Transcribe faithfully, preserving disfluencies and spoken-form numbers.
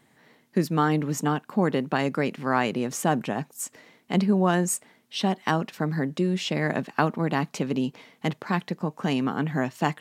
whose mind was not courted by a great variety of subjects, and who was shut out from her due share of outward activity and practical claim on her affection.